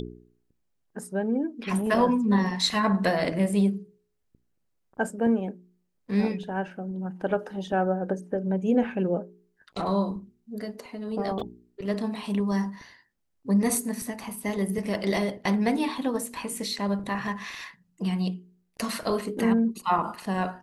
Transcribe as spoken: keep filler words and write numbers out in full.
اسبانيا جميلة حاساهم اسبانيا. شعب لذيذ. اسبانيا. لا مش امم. عارفة، ما اتطرقتش شعبها، بس المدينة حلوة. اه بجد حلوين اه. قوي. بلادهم حلوة، والناس نفسها تحسها لذيذة. ال- ألمانيا حلوة بس بحس الشعب بتاعها يعني طف قوي في التعامل، أمم. صعب.